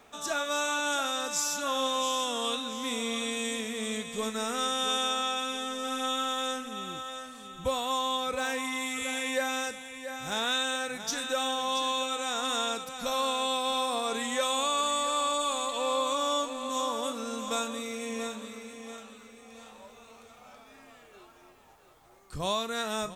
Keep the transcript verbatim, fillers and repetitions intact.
توسل میکنن با رعیت هر که دارد کار یا ام البنین. کار